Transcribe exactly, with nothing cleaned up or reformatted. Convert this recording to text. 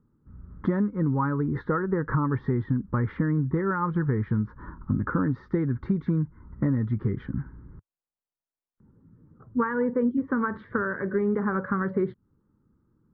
Jen and Wiley started their conversation by sharing their observations on the current state of teaching and education. Wiley, thank you so much for agreeing to have a conversation